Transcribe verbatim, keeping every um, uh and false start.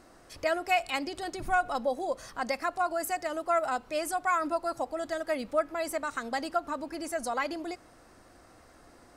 তেওঁলোকে N D twenty four বহু দেখা পোৱা গৈছে তেওঁলোকৰ পেজৰ পৰা আৰম্ভ কৰি সকলো তেওঁলোকে ৰিপৰ্ট মাৰিছে বা সাংবাদিকক ভাবুকি দিছে জ্বলাই দিম বুলি